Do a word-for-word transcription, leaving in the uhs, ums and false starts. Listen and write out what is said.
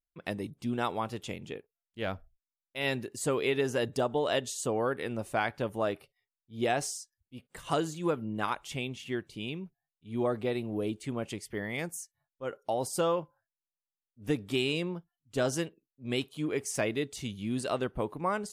and they do not want to change it. Yeah. And so it is a double-edged sword in the fact of, like, yes, because you have not changed your team, you are getting way too much experience, but also the game doesn't make you excited to use other Pokemon,